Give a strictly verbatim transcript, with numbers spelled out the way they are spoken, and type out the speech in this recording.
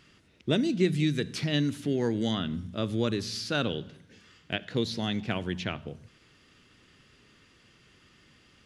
Let me give you the ten four one of what is settled at Coastline Calvary Chapel.